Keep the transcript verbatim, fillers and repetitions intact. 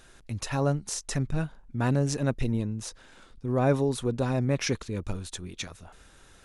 In talents, temper, manners, and opinions, the rivals were diametrically opposed to each other.